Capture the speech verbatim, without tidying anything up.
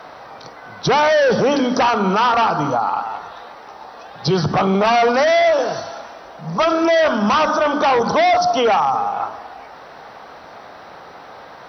जय हिंद का नारा दिया, जिस बंगाल ने वंदे मातरम का उद्घोष किया,